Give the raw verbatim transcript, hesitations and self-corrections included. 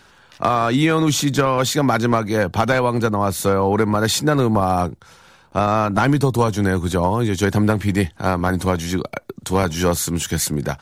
아, 이현우 씨 저 시간 마지막에 바다의 왕자 나왔어요. 오랜만에 신나는 음악. 아, 남이 더 도와주네요. 그죠? 이제 저희 담당 피디, 아, 많이 도와주시, 도와주셨으면 좋겠습니다.